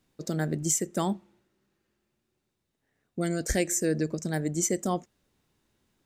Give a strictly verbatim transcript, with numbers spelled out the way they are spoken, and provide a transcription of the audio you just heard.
quand on avait dix-sept ans, ou à notre ex de quand on avait dix-sept ans.